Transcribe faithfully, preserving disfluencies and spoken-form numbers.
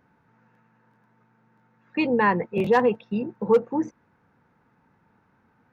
Friedman et Jarecki repoussent